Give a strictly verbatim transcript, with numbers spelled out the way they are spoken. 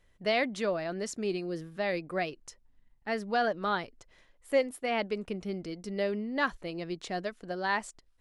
Their joy on this meeting was very great, as well it might, since they had been contented to know nothing of each other for the last